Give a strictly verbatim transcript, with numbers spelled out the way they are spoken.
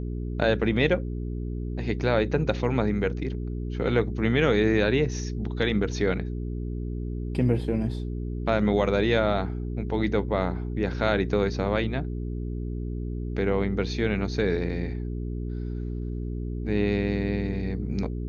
A ver, primero, es que claro, hay tantas formas de invertir. Yo lo que primero que haría es buscar inversiones. ¿Qué inversiones? A ver, me guardaría un poquito para viajar y toda esa vaina, pero inversiones, no sé, de, de, no,